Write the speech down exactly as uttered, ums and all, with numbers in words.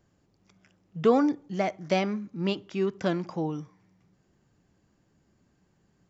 don't let them make you turn cold